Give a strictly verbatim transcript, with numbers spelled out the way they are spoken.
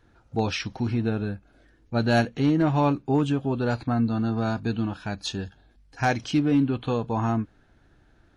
با شکوهی داره و در عین حال اوج قدرتمندانه و بدون خدشه. ترکیب این دوتا با هم